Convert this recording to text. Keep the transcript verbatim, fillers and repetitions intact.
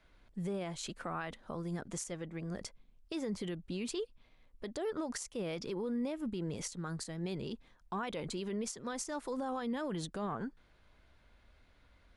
"There," she cried, holding up the severed ringlet. "Isn't it a beauty? But don't look scared, it will never be missed among so many. I don't even miss it myself, although I know it is gone."